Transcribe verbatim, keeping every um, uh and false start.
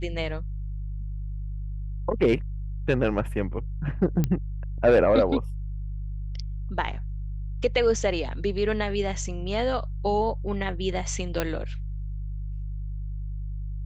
dinero. Ok, tener más tiempo. A ver, ahora vos. Vaya. ¿Qué te gustaría? ¿Vivir una vida sin miedo o una vida sin dolor?